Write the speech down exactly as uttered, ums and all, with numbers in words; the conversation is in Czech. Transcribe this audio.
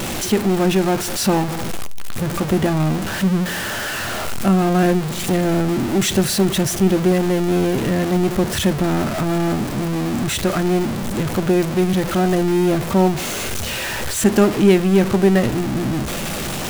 vlastně uvažovat, co jakoby dál. Mm-hmm. Ale uh, už to v současné době není, uh, není potřeba a um, už to ani, jakoby bych řekla, není jako, se to jeví jakoby ne,